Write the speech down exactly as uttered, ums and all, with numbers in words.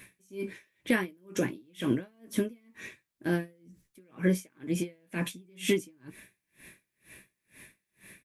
这样也能够转移，省着成天呃就老是想这些发脾气的事情啊。